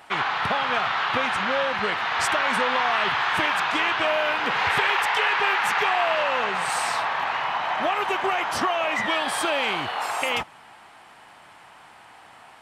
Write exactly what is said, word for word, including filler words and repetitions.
Ponga beats Warbrick, stays alive. Fitzgibbon, Fitzgibbon scores! One of the great tries we'll see. In